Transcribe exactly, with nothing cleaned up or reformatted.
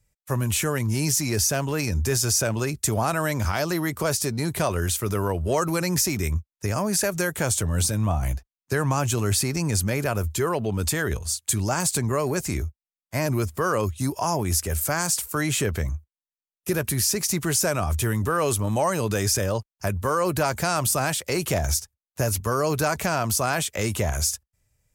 From ensuring easy assembly and disassembly to honoring highly requested new colors for their award-winning seating, they always have their customers in mind. Their modular seating is made out of durable materials to last and grow with you. And with Burrow, you always get fast, free shipping. Get up to sixty percent off during Burrow's Memorial Day sale at burrow dot com slash acast. That's burrow dot com slash acast.